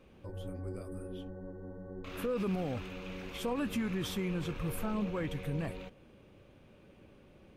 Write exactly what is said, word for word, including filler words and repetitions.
and with others. Furthermore, solitude is seen as a profound way to connect.